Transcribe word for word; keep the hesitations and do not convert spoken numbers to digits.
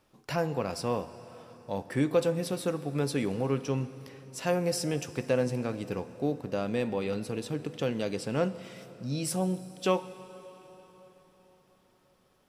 못한 거라서 어, 교육과정 해설서를 보면서 용어를 좀 사용했으면 좋겠다는 생각이 들었고, 그 다음에 뭐 연설의 설득 전략에서는 이성적